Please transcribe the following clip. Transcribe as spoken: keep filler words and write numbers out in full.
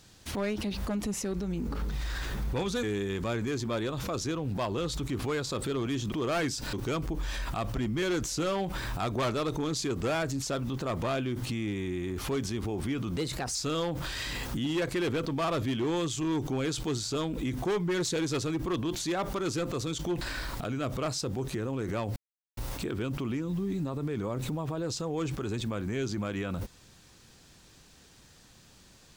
foi que aconteceu domingo. Vamos ver, Marinês e Mariana fazer um balanço do que foi essa Feira Origens Rurais do Campo, a primeira edição, aguardada com ansiedade, a gente sabe do trabalho que foi desenvolvido, dedicação e aquele evento maravilhoso com a exposição e comercialização de produtos e apresentações ali na Praça Boqueirão Legal. Que evento lindo e nada melhor que uma avaliação hoje, presidente Marinês e Mariana.